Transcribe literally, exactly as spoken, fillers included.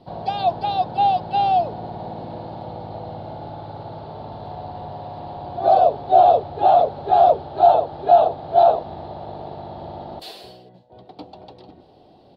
Go, go, go, go! Go, go, go, go, go, go, go!